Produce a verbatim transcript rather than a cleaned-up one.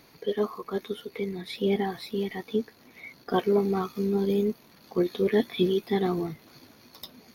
Opera jokatu zuten hasiera-hasieratik Karlomagnoren kultura egitarauan.